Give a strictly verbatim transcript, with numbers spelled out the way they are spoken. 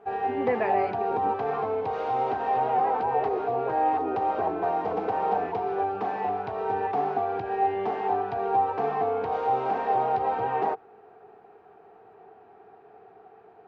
ঘুরে বেড়ায় এদিকে।